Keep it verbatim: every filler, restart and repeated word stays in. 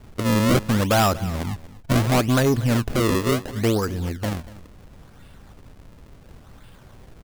knew nothing about him and had made him pay a rent board in advance.